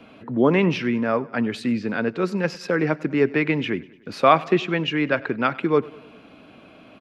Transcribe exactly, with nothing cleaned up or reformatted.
one injury now and your season, and it doesn't necessarily have to be a big injury. A soft tissue injury that could knock you out